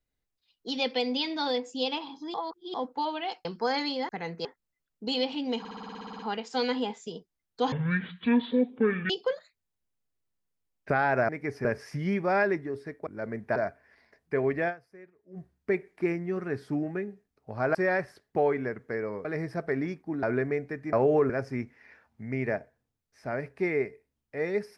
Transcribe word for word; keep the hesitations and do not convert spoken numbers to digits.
Y dependiendo de si eres rico o pobre, tiempo de vida, garantía, vives en mejores zonas y así. ¿Tú has visto esa película? Sara, tiene que ser así, vale, yo sé cuál, lamentable. Te voy a hacer un pequeño resumen, ojalá sea spoiler, pero ¿cuál es esa película? Probablemente tiene ola así. Mira, ¿sabes qué? Es